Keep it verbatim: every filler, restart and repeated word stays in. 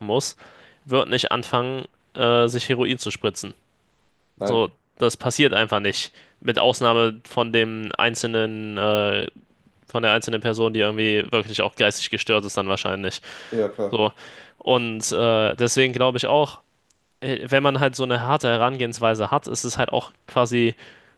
muss, wird nicht anfangen, äh, sich Heroin zu spritzen. Nein. So, das passiert einfach nicht. Mit Ausnahme von dem einzelnen, äh, von der einzelnen Person, die irgendwie wirklich auch geistig gestört ist, dann wahrscheinlich. Ja, klar. So. Und äh, deswegen glaube ich auch, äh, wenn man halt so eine harte Herangehensweise hat, ist es halt auch quasi